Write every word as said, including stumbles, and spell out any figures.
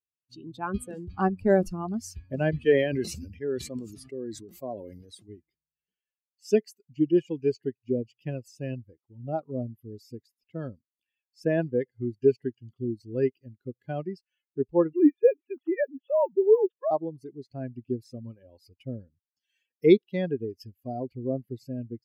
Jean Johnson. I'm Kara Thomas. And I'm Jay Anderson, and here are some of the stories we're following this week. Sixth Judicial District Judge Kenneth Sandvik will not run for a sixth term. Sandvik, whose district includes Lake and Cook counties, reportedly said since he hadn't solved the world's problems, it was time to give someone else a turn. Eight candidates have filed to run for Sandvik's